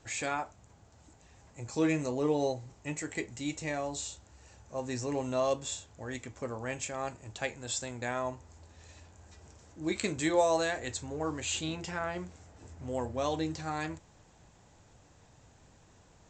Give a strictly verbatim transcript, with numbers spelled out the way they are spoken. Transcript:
shop, including the little intricate details of these little nubs where you can put a wrench on and tighten this thing down. We can do all that. It's more machine time, more welding time.